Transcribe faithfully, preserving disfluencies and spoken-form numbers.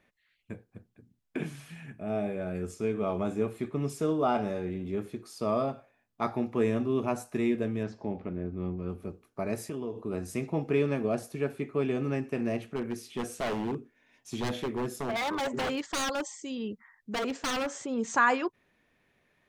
Ai, ai, eu sou igual, mas eu fico no celular, né? Hoje em dia eu fico só acompanhando o rastreio das minhas compras, né? No- eu- Parece louco, né? Sem comprei o negócio, tu já fica olhando na internet pra ver se já saiu, se já chegou em São É, mas Paulo. daí fala assim, daí fala assim, saiu